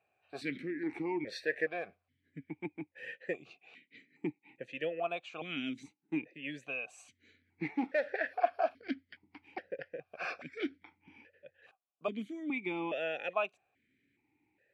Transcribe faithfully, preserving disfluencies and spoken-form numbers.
Just input your code and stick it in. If you don't want extra lives, use this. But before we go, uh, I'd like to